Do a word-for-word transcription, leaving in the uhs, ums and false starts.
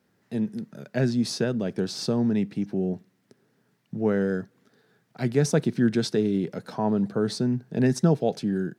and as you said, like there's so many people where I guess like if you're just a, a common person, and it's no fault to your